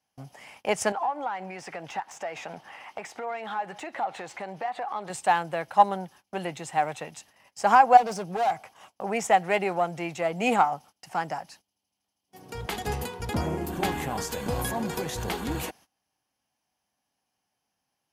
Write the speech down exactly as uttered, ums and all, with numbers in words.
It's an online music and chat station exploring how the two cultures can better understand their common religious heritage. So how well does it work? Well, we sent Radio one D J Nihal to find out. Broadcasting from Bristol, U K.